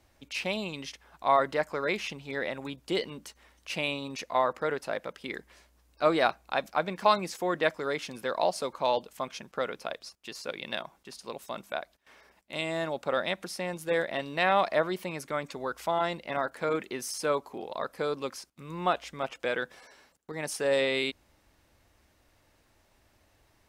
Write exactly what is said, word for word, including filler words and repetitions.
changed our declaration here and we didn't change our prototype up here. Oh yeah, I've, I've been calling these four declarations. They're also called function prototypes, just so you know. Just a little fun fact. And we'll put our ampersands there, and now everything is going to work fine, and our code is so cool. Our code looks much, much better. We're going to say